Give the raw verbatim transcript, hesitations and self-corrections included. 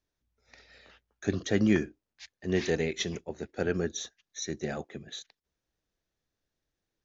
"Continue in the direction of the pyramids," said the alchemist.